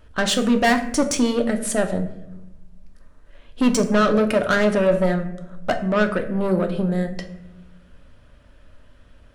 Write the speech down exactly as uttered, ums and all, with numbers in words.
I shall be back to tea at seven. He did not look at either of them, but Margaret knew what he meant.